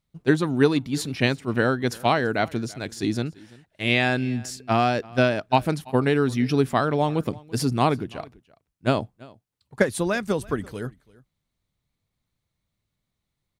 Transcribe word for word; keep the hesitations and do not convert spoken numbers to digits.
there's a really decent chance Rivera gets fired after this next season, and uh, the offensive coordinator is usually fired along with him. This is not a good job. No. Okay, so landfill's pretty clear.